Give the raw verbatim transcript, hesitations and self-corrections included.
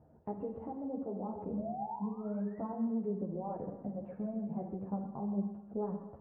After ten minutes of walking, we were in five meters of water and the terrain had become almost flat.